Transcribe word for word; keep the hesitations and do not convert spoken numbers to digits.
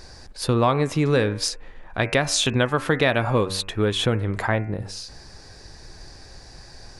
So long as he lives, a guest should never forget a host who has shown him kindness.